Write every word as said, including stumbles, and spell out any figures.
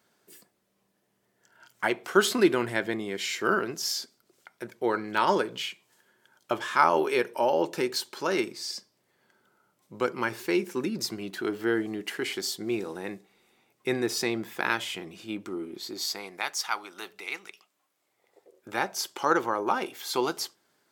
I personally don't have any assurance or knowledge of how it all takes place, but my faith leads me to a very nutritious meal. And in the same fashion, Hebrews is saying that's how we live daily. That's part of our life. So let's